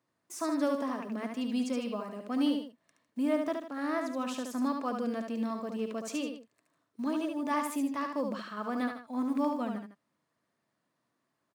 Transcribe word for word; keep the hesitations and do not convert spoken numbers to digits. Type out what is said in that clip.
सम्झौताहरूमाथि विजयी भएर पनि निरन्तर पाँच वर्षसम्म पदोन्नति नगरिएपछि मैले उदासीनताको भावना अनुभव गर्न